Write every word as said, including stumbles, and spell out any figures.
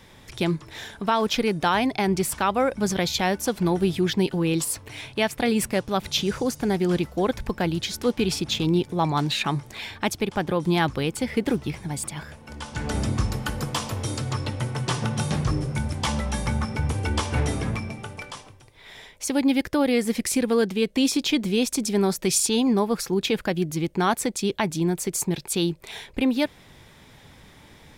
Ваучеры Dine and Discover возвращаются в Новый Южный Уэльс. И австралийская пловчиха установила рекорд по количеству пересечений Ла-Манша. А теперь подробнее об этих и других новостях. Сегодня Виктория зафиксировала две тысячи двести девяносто семь новых случаев ковид девятнадцать и одиннадцать смертей. Премьер